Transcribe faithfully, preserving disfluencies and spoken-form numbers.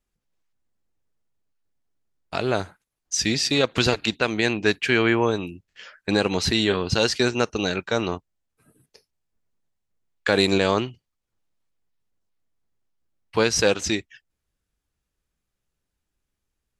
Ala. Sí, sí, ah, pues aquí también. De hecho, yo vivo en, en Hermosillo. ¿Sabes quién es Natanael Cano? Karim León. Puede ser, sí.